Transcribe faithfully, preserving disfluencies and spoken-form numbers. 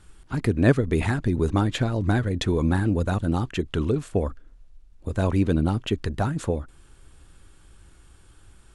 I could never be happy with my child married to a man without an object to live for, without even an object to die for.